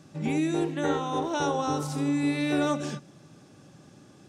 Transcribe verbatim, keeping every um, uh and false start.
You know how I feel.